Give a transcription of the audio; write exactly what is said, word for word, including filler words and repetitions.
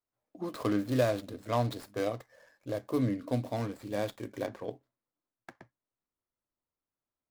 Outre le village de Wlangesburg, la commune comprend le village de Glabro.